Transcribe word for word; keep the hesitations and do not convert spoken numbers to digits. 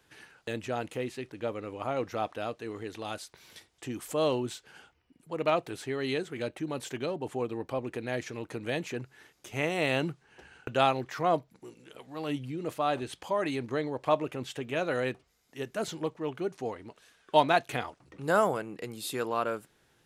And John Kasich, the governor of Ohio, dropped out. They were his last two foes. What about this? Here he is. We got two months to go before the Republican National Convention. Can Donald Trump really unify this party and bring Republicans together? It it doesn't look real good for him on that count. No, and, and you see a lot of